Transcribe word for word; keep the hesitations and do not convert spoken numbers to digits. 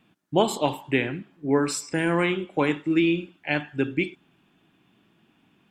Most of them were staring quietly at the big